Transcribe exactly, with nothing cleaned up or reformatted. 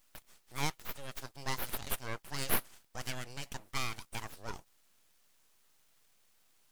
That they were taking massive place where they would make a bed out of rope.